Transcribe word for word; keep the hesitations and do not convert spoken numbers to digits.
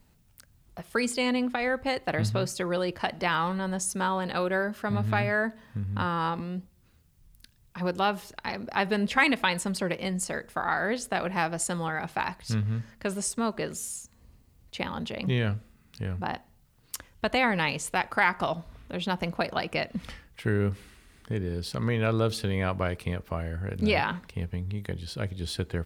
a freestanding fire pit that are mm-hmm. supposed to really cut down on the smell and odor from mm-hmm. a fire. Mm-hmm. Um, I would love, I, I've been trying to find some sort of insert for ours that would have a similar effect because mm-hmm. the smoke is challenging. Yeah. Yeah. But, but they are nice. That crackle, there's nothing quite like it. True. It is. I mean, I love sitting out by a campfire at night, yeah. camping. You could just, I could just sit there